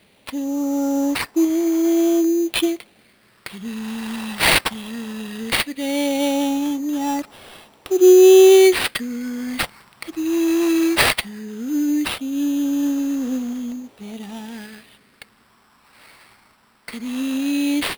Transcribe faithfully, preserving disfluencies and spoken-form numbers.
Just benci Kristus regnat, Kristus, Kristus imperat. Kristus